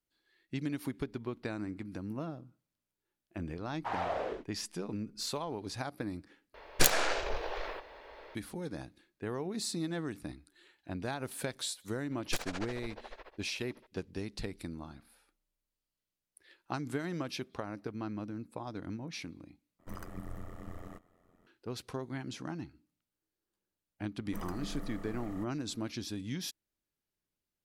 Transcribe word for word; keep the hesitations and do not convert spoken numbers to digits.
Even if we put the book down and give them love, and they liked that, they still saw what was happening before that. They're always seeing everything. And that affects very much the way, the shape that they take in life. I'm very much a product of my mother and father emotionally. Those programs running. And to be honest with you, they don't run as much as they used to.